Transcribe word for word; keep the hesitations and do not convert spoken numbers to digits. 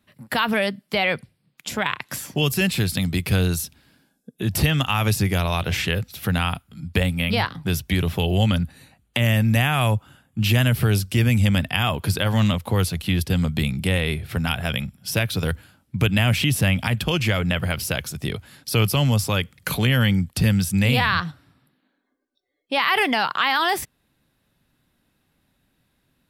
covered their tracks. Well, it's interesting because Tim obviously got a lot of shit for not banging yeah. this beautiful woman. And now Jennifer's giving him an out because everyone, of course, accused him of being gay for not having sex with her. But now she's saying, I told you I would never have sex with you. So it's almost like clearing Tim's name. Yeah. Yeah, I don't know. I honestly...